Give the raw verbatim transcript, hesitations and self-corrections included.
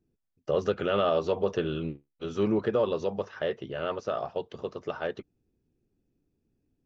انت قصدك ان انا اظبط النزول وكده، ولا اظبط حياتي؟ يعني انا مثلا احط خطط لحياتي